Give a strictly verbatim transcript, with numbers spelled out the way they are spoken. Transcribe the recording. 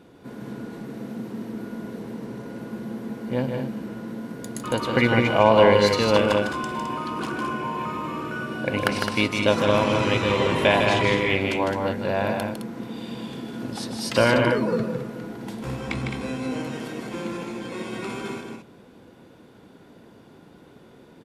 Yeah, yeah. That's pretty much all there is to it. And you can speed stuff up, make it a little faster, maybe more like that. Let's start.